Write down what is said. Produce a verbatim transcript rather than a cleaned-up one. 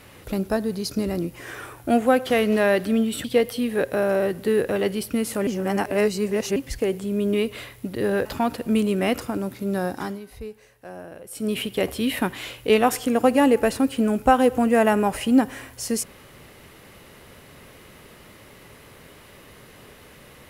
Pleine pas de dyspnée la nuit. On voit qu'il y a une euh, diminution significative euh, de euh, la dyspnée sur les la G V H puisqu'elle est diminuée de trente millimètres, donc une, un effet euh, significatif. Et lorsqu'il regarde les patients qui n'ont pas répondu à la morphine, ceci